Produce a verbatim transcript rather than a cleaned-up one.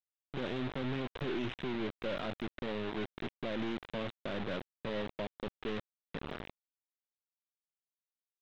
The environmental issue with the article, which is likely caused by the poor pop population.